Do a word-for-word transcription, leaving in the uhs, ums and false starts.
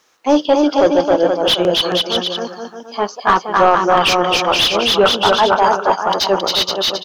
اگه کسی تازه وارد باشه یا شناخته کس ابزار نشده باشه یا فقط دست به پاچه باشه